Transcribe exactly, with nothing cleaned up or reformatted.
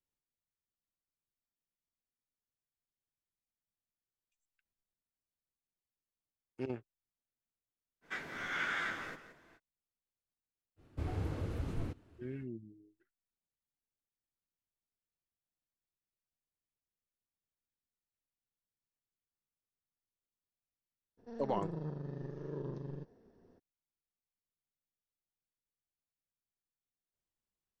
مم. مم. طبعا.